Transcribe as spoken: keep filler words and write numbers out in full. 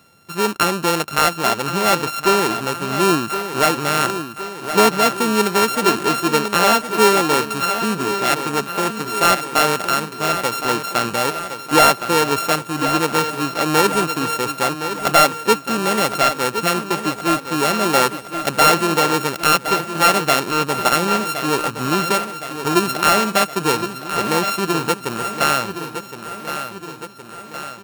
I'm Dana Kozlov, and here are the stories making news right now. Northwestern University issued an all-school alert to students after reports of shots fired on campus late Sunday. The all-clear was sent through the university's emergency system about fifty minutes after a ten fifty-three p.m. alert advising there was an active SWAT event near the Dining School of Music. Police are investigating, but no shooting victim was found.